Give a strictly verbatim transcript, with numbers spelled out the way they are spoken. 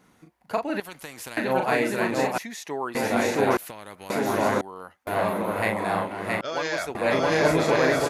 A couple of different things that I know. I, I know two stories that I thought of while we were hanging out. One was the wedding. One was the wedding.